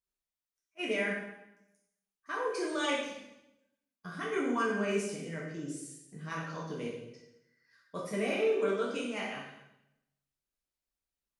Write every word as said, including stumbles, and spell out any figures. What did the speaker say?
Hey there. How would you like one hundred and one ways to inner peace and how to cultivate it? Well, today we're looking at